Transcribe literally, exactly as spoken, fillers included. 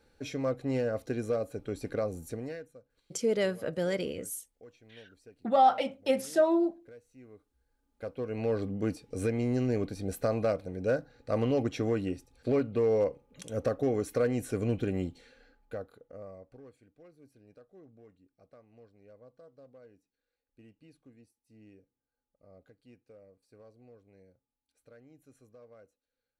В следующем окне авторизации, то есть экран затемняется. Intuitive abilities. Well, it, it's so... которые, может быть, заменены вот этими стандартными, да? Там много чего есть. Вплоть до такого страницы внутренней, как э, профиль пользователя, не такой убогий, а там можно и аватар добавить, переписку вести, э, какие-то всевозможные страницы создавать.